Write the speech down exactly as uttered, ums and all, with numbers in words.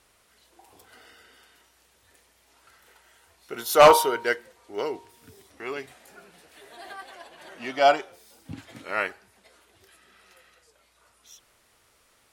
But it's also a dec... Whoa, really? You got it? All right.